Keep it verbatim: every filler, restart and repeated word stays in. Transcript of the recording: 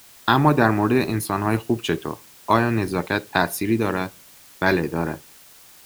اما در مورد انسان های خوب چطور؟ آیا نزاکت تأثیری دارد؟ بله دارد.